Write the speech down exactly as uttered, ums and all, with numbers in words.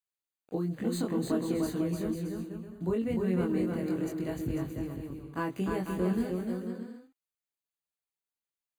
o incluso con cualquier sonido, vuelve nuevamente a tu respiración, a aquella zona